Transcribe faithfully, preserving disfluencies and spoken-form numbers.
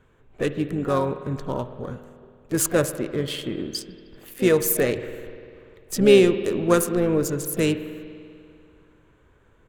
that you can go and talk with, discuss the issues, feel safe. To me, Wesleyan was a safe